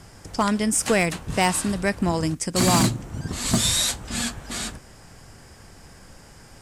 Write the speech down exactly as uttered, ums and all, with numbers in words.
Plumbed and squared, fasten the brick molding to the wall.